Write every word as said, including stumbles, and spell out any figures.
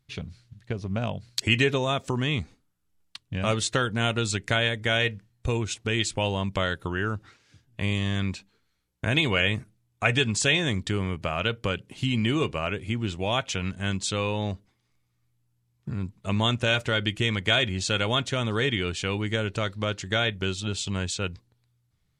because of Mel. He did a lot for me. Yeah. I was starting out as a kayak guide post-baseball umpire career. And anyway, I didn't say anything to him about it, but he knew about it. He was watching. And so a month after I became a guide, he said, I want you on the radio show. We got to talk about your guide business. And I said,